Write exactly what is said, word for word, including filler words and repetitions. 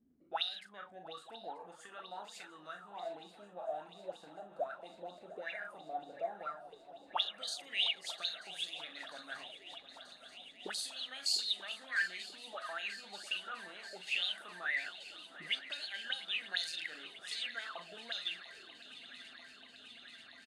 आज मैं अपने दोस्तों को रसूल अल्लाह सल्लल्लाहु अलैहि व आलिहि वसल्लम का एक बहुत ही प्यारा फरमान बताऊंगा और दोस्तों ने इसका तफसील में करना है। रसूल अल्लाह सल्लल्लाहु अलैहि व आलिहि वसल्लम ने इरशाद फरमाया, जिन पर अल्लाह भी नाज़िल करे, सैयदना अब्दुल्लाह बिन